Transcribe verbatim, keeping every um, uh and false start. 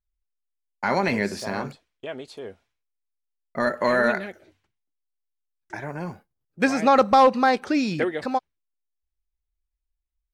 I want to hear the sound. sound. Yeah, me too. Or, or not... I don't know. This Why? is not about my cleave. There we go. Come on.